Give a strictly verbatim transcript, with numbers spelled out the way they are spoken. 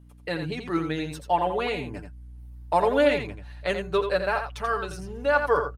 in Hebrew means on a wing. On a wing. And, the, and that term is never